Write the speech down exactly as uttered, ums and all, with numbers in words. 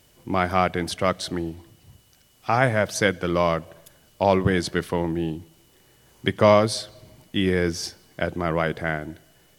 My heart instructs me. I have set the Lord always before me, because he is at my right hand.